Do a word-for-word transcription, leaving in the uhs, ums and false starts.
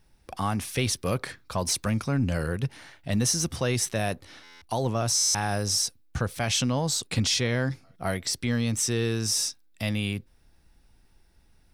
on Facebook called Sprinkler Nerd. And this is a place that all of us as professionals can share our experiences, any